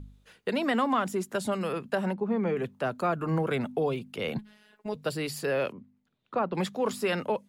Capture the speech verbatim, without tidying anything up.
Ja nimenomaan siis tässä on, tähän niin kuin hymyilyttää, kaadun nurin oikein. Mutta siis kaatumiskurssien